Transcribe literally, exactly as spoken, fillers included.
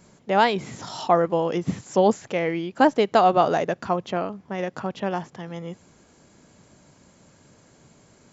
that one is horrible it's so scary cause they talk about like the culture like the culture last time and it's